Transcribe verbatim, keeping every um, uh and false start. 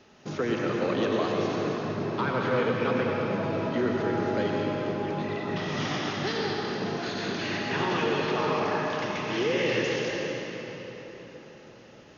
Afraid of all your life. I'm afraid of nothing. You're afraid of baby. Now I will flower. Yes.